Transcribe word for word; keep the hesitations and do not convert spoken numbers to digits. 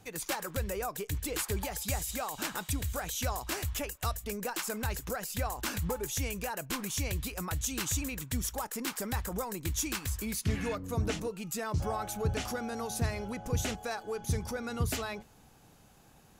It's fatter and they all getting dissed. Oh yes, yes, y'all, I'm too fresh, y'all. Kate Upton got some nice breasts, y'all. But if she ain't got a booty, she ain't getting my G. She need to do squats and eat some macaroni and cheese. East New York from the boogie down Bronx where the criminals hang. We pushing fat whips and criminal slang.